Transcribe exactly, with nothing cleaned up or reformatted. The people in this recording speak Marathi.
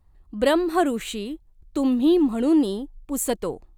ब्रह्मऋषी तुम्ही म्हणूनी पुसतो।